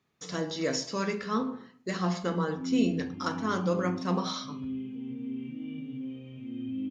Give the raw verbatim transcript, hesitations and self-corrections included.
nostalġija storika li ħafna Maltin għad għandhom rabta magħha.